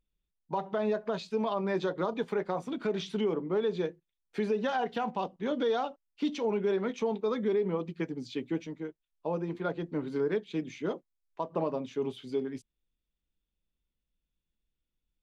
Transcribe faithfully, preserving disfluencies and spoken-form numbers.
Bak ben yaklaştığımı anlayacak radyo frekansını karıştırıyorum. Böylece füze ya erken patlıyor veya hiç onu göremiyor. Çoğunlukla da göremiyor. Dikkatimizi çekiyor. Çünkü havada infilak etmiyor füzeleri. Hep şey düşüyor. Patlamadan düşüyor Rus füzeleri.